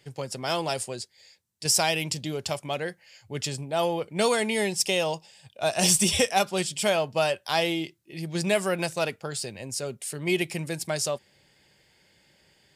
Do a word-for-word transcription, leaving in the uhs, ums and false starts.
points in my own life was deciding to do a Tough Mudder, which is no nowhere near in scale uh, as the Appalachian Trail, but I was never an athletic person. And so for me to convince myself